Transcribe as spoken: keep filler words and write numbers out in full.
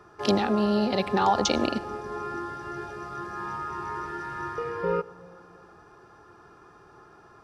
looking at me and acknowledging me.